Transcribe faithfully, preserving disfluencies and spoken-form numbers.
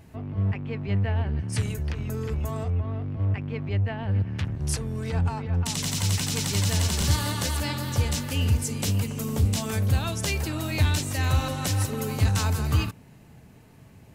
I give you that. So you can move more. I give you that. So yeah, I give you that. Love is where you need, so you can move more closely to yourself. So yeah, I believe.